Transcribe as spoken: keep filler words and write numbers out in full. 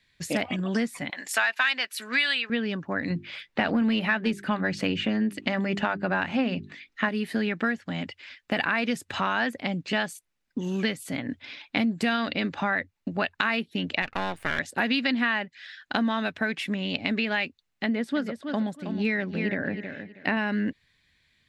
sit and listen. So I find it's really, really important that when we have these conversations and we talk about, hey, how do you feel your birth went? That I just pause and just listen and don't impart what I think at all first. I've even had a mom approach me and be like, and this was, and this was almost, almost a year, year later, later. Um,